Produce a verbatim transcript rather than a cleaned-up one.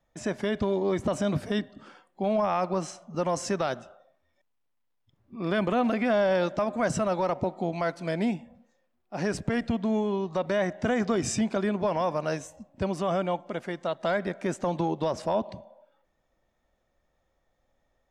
ser feito ou está sendo feito com as águas da nossa cidade. Lembrando que eu estava conversando agora há pouco com o Marcos Menin a respeito do, da B R trezentos e vinte e cinco ali no Boa Nova. Nós temos uma reunião com o prefeito à tarde, a questão do, do asfalto.